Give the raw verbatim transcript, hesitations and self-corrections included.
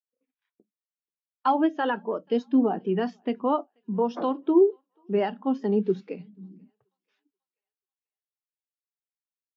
Hau bezalako testu bat idazteko bost ordu beharko zenituzke.